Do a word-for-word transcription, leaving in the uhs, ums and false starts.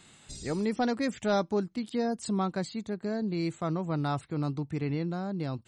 Eo amin'ny fanehoan-kevitra politika tsy mankasitraka ny fanaovana fikonan-doam-pirenena ny